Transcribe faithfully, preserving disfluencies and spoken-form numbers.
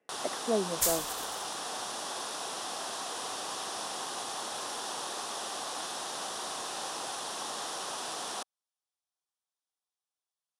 Explain yourself.